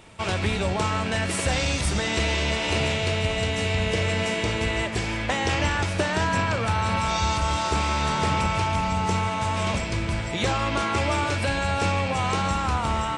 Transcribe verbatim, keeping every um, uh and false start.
Wanna be the one that saves me. And after all, you're my wonderwall.